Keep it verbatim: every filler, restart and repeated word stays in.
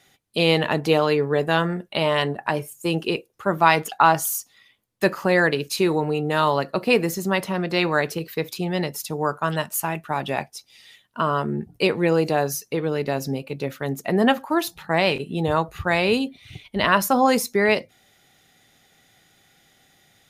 in a daily rhythm. And I think it provides us the clarity too, when we know like, okay, this is my time of day where I take fifteen minutes to work on that side project. Um, it really does, it really does make a difference. And then of course, pray, you know, pray and ask the Holy Spirit